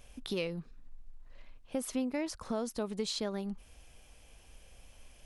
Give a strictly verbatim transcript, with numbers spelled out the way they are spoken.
Thank you. His fingers closed over the shilling.